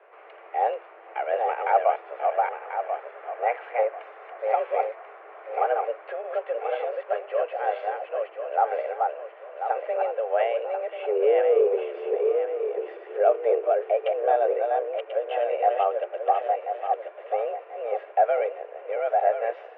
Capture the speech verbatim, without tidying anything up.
And Charisma Abba Abba Abba. Next hit, Something. One of the two contributions by George Asher. Lovely one. Something in the way she floating aching melody, virtually about the prophet, thing is ever written. Hero sadness.